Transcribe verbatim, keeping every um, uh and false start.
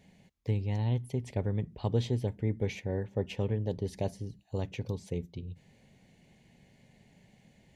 The United States government publishes a free brochure for children that discusses electrical safety.